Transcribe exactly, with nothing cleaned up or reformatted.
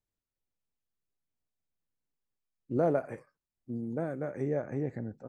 لا لا لا لا هي هي كانت